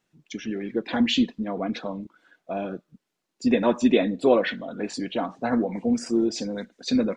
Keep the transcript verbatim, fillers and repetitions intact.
就是有一个 timesheet， 你要完成呃几点到几点你做了什么，类似于这样子。但是我们公司现在的现在的